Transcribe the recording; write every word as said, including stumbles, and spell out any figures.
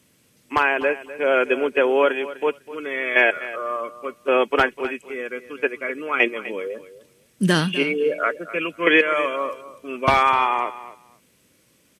mai ales că de multe ori poți pune, poți pune la dispoziție resurse de care nu ai nevoie. Da. Și aceste lucruri cumva